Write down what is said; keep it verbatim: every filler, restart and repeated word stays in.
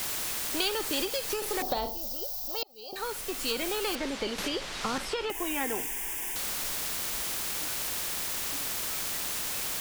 నేను తిరిగి ఇచ్చేసిన ప్యాకేజీ మీ వేర్ హౌస్ కి చేరనే లేదని తెలిసి ఆశ్చర్యపోయాను.